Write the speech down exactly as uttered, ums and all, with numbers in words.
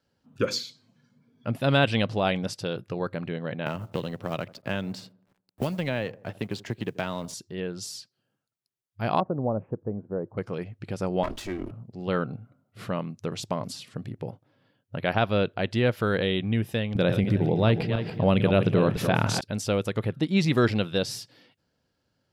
Yes. I'm imagining applying this to the work I'm doing right now, building a product. And one thing I, I think is tricky to balance is I often want to ship things very quickly because I want to learn from the response from people. Like I have an idea for a new thing that I think people will like. I want to get it out the door fast. And so it's like, okay, the easy version of this